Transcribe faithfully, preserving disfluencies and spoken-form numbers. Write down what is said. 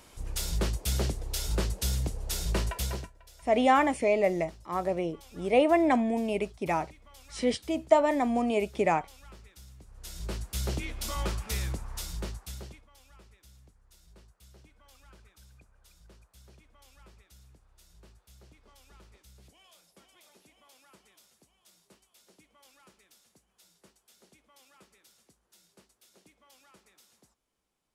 சரியான செயல் அல்ல. ஆகவே இறைவன் நம்முன் இருக்கிறார், சிருஷ்டித்தவர் நம்முன் இருக்கிறார்.